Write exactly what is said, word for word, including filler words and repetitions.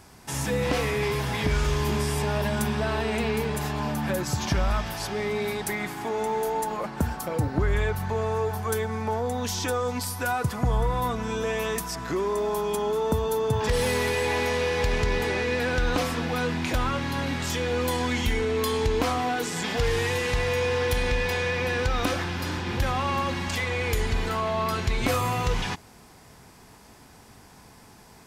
Save you. Sudden life has trapped me before, a web of emotions that won't let go. Death will come to you as well, knocking on your